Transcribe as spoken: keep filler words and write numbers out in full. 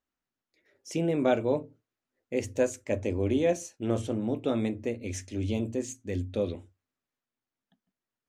Sin embargo, estas categorías no son mutuamente excluyentes del todo.